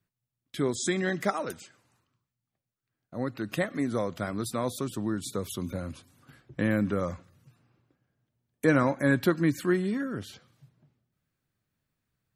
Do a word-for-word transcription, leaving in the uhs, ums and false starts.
till a senior in college. I went to camp meetings all the time, listen to all sorts of weird stuff sometimes. And, uh, you know, and it took me three years.